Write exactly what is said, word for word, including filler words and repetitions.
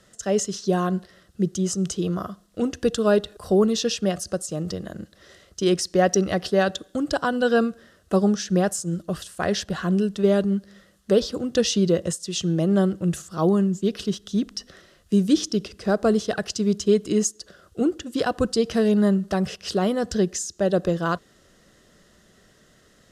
dreißig Jahren mit diesem Thema und betreut chronische Schmerzpatientinnen. Die Expertin erklärt unter anderem, warum Schmerzen oft falsch behandelt werden, welche Unterschiede es zwischen Männern und Frauen wirklich gibt, wie wichtig körperliche Aktivität ist und wie Apothekerinnen dank kleiner Tricks bei der Beratung